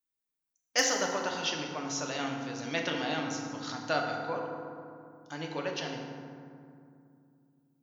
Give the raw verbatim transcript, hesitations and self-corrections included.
עשר דקות אחרי שמיקו נסע לים, ואיזה מטר מהים, אז היא כבר חנתה והכל, אני קולט שאני